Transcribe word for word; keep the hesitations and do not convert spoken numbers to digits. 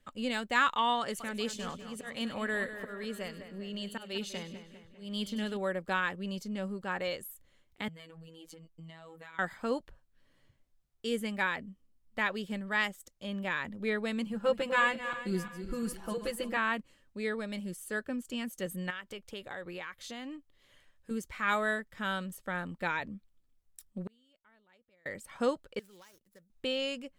You know, that all is foundational. These are in order for a reason. We need salvation. We need to know the word of God. We need to know who God is. And then we need to know that our hope is in God, that we can rest in God. We are women who hope in God, whose, whose hope is in God. We are women whose circumstance does not dictate our reaction, whose power comes from God. We are light bearers. Hope is light. It's a big